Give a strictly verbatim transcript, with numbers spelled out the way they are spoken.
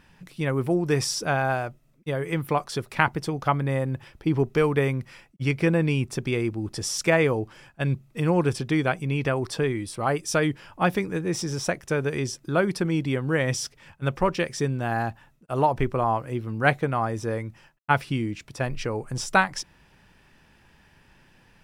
You know, with all this, uh, you know, influx of capital coming in, people building, you're going to need to be able to scale. And in order to do that, you need L twos, right? So I think that this is a sector that is low to medium risk, and the projects in there, a lot of people aren't even recognizing, have huge potential. And Stacks